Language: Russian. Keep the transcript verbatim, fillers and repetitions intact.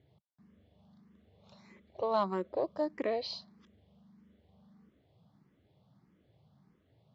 клава кока краш